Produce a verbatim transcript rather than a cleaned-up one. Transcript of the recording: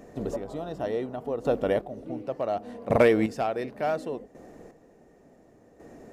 investigaciones, ahí hay una fuerza de tarea conjunta para revisar el caso.